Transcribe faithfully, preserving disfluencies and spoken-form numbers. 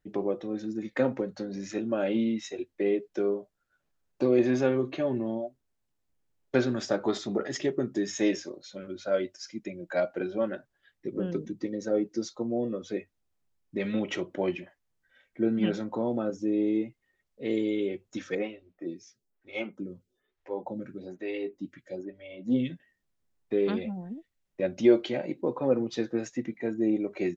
Mi papá todo eso es del campo, entonces el maíz, el peto, todo eso es algo que a uno, pues uno está acostumbrado. Es que de pronto es eso, son los hábitos que tenga cada persona. De pronto Mm, tú tienes hábitos como, no sé, de mucho pollo. Los míos mm, son como más de eh, diferentes. Por ejemplo, puedo comer cosas de, típicas de Medellín, de, ujú, de Antioquia, y puedo comer muchas cosas típicas de lo que es